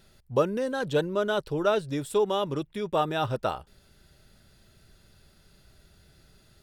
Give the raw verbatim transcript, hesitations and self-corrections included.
બંનેના જન્મના થોડા જ દિવસોમાં મૃત્યુ પામ્યા હતા.